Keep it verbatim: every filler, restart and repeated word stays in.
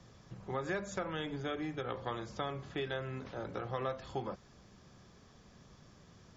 وضعیت سرمایه‌گذاری در افغانستان فعلا در حالت خوب است.